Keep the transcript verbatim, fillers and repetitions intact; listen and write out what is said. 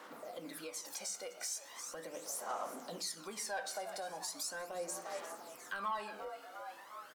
end-of-year statistics, whether it's um, some research they've done or some surveys. And I